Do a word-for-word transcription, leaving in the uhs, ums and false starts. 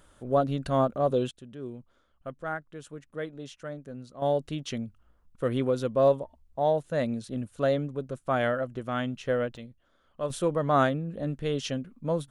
what he taught others to do, a practice which greatly strengthens all teaching, for he was above all things inflamed with the fire of divine charity, of sober mind and patient, most